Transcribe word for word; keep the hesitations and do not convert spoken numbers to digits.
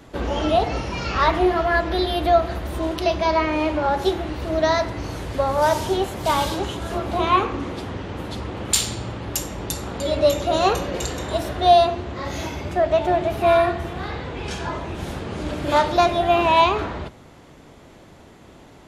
आज हम आपके लिए जो सूट लेकर आए हैं बहुत ही खूबसूरत, बहुत ही स्टाइलिश सूट है। ये देखें, इस पे छोटे छोटे से नग लगे हुए हैं।